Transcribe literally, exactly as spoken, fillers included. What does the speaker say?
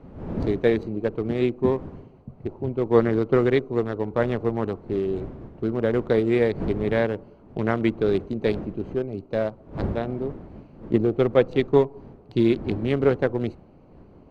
secretario del sindicato médico, que junto con el doctor Greco que me acompaña fuimos los que tuvimos la loca idea de generar un ámbito de distintas instituciones y está andando, y el doctor Pacheco, que es miembro de esta comisión.